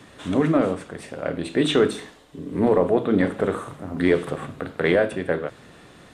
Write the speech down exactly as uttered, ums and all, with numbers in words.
Нужно, так сказать, обеспечивать ну, работу некоторых объектов, предприятий и так далее.